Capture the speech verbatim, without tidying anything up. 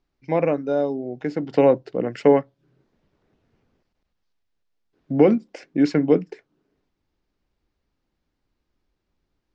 اتمرن ده وكسب بطولات ولا مش هو؟ بولت، يوسين بولت.